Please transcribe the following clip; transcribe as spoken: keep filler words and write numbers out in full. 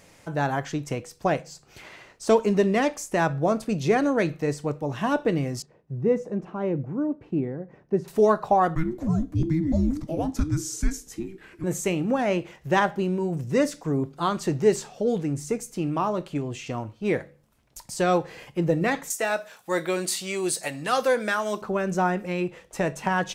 that actually takes place. So in the next step, once we generate this, what will happen is this entire group here, this four carbon group, will be moved onto the cysteine in the same way that we move this group onto this holding sixteen molecule shown here. So in the next step, we're going to use another malonyl coenzyme A to attach